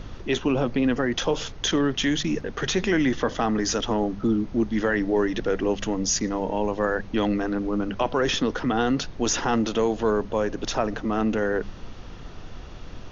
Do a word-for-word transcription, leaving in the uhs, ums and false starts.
It will have been a very tough tour of duty, particularly for families at home who would be very worried about loved ones, you know, all of our young men and women. Operational command was handed over by the battalion commander